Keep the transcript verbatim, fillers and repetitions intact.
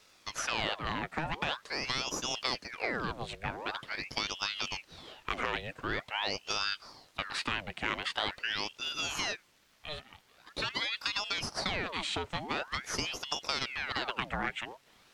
Direction.